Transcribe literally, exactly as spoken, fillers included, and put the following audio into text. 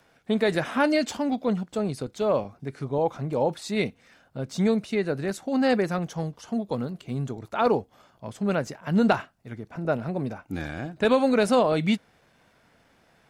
그러니까 이제 한일 청구권 협정이 있었죠. 근데 그거 관계없이 징용 피해자들의 손해배상 청구권은 개인적으로 따로 소멸하지 않는다. 이렇게 판단을 한 겁니다. 네. 대법원 그래서 미